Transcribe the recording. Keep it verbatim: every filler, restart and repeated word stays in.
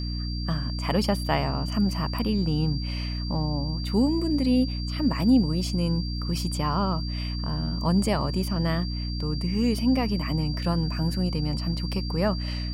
아, 잘 오셨어요. 삼사팔일 님. 어, 좋은 분들이 참 많이 모이시는 곳이죠. 어, 언제 어디서나 또 늘 생각이 나는 그런 방송이 되면 참 좋겠고요.